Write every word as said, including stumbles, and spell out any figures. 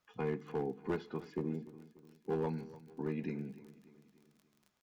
played for Bristol City, Fulham, Reading,